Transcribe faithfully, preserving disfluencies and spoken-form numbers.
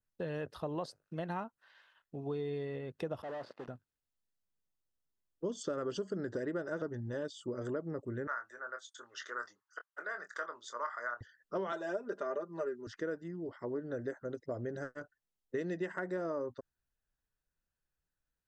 آه، اتخلصت منها وكده خلاص كده. بص، انا بشوف ان تقريبا اغلب الناس واغلبنا كلنا عندنا نفس المشكله دي. خلينا نتكلم بصراحه يعني، او على الاقل تعرضنا للمشكله دي وحاولنا ان احنا نطلع منها، لان دي حاجه